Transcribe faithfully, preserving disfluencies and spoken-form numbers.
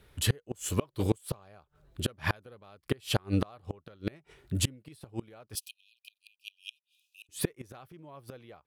مجھے اس وقت غصہ آیا جب حیدرآباد کے شاندار ہوٹل نے جم کی سہولیات استعمال کرنے کے لیے مجھ سے اضافی معاوضہ لیا۔